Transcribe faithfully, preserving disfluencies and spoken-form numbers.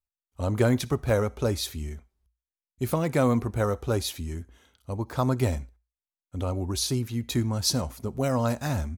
I'm going to prepare a place for you. If I go and prepare a place for you, I will come again, and I will receive you to myself, that where I am,